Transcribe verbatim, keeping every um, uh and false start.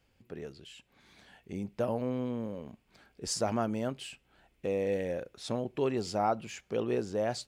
empresas. Então, esses armamentos é, são autorizados pelo Exército